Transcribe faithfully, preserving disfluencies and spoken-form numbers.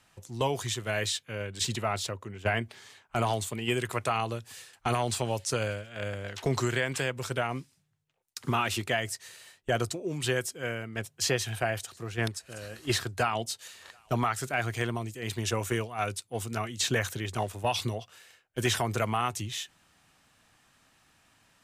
Wat logischerwijs uh, de situatie zou kunnen zijn. Aan de hand van eerdere kwartalen. Aan de hand van wat uh, uh, concurrenten hebben gedaan. Maar als je kijkt ja, dat de omzet uh, met zesenvijftig procent uh, is gedaald. Dan maakt het eigenlijk helemaal niet eens meer zoveel uit of het nou iets slechter is dan verwacht nog. Het is gewoon dramatisch.